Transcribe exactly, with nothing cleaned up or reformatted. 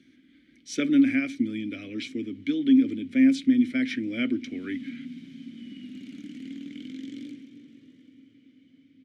seven point five million dollars for the building of an advanced manufacturing laboratory